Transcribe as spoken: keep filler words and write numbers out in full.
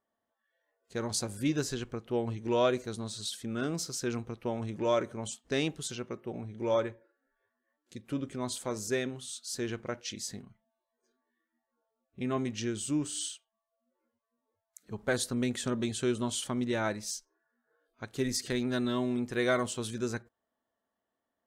Que a nossa vida seja para a tua honra e glória, que as nossas finanças sejam para a tua honra e glória, que o nosso tempo seja para a tua honra e glória, que tudo que nós fazemos seja para ti, Senhor. Em nome de Jesus, eu peço também que o Senhor abençoe os nossos familiares, aqueles que ainda não entregaram suas vidas a